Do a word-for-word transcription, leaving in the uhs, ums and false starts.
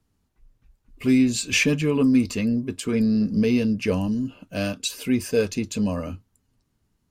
Please schedule a meeting between me and John at three thirty tomorrow.